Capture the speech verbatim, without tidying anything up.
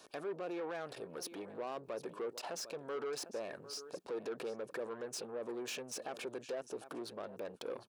Everybody around him was being robbed by the grotesque and murderous bands that played their game of governments and revolutions after the death of Guzman Bento.